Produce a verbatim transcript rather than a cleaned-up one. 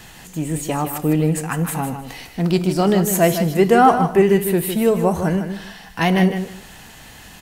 dieses Jahr Frühlingsanfang. Dann geht die Sonne ins Zeichen Widder und bildet für vier Wochen einen